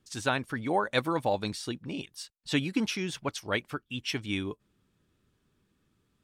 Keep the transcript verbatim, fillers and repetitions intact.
It's designed for your ever-evolving sleep needs, so you can choose what's right for each of you.